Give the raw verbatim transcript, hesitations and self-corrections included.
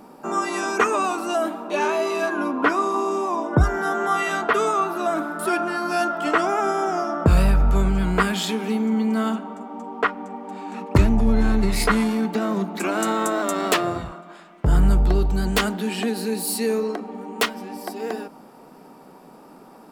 Моя роза, я ее люблю, она моя доза, сотни затяну. А я помню наши времена, как гуляли с нею до утра. Она плотно на душе засела.